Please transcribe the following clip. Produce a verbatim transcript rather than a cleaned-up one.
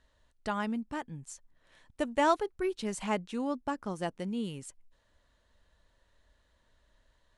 Diamond buttons. The velvet breeches had jeweled buckles at the knees.